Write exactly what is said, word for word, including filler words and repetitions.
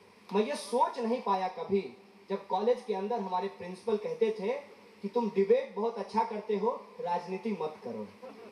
मैं ये सोच नहीं पाया कभी जब कॉलेज के अंदर हमारे प्रिंसिपल कहते थे कि तुम डिबेट बहुत अच्छा करते हो, राजनीति मत करो।